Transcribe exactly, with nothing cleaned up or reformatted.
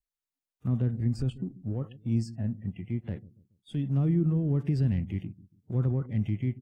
Now that brings us to what is an entity type. So now you know what is an entity. What about entity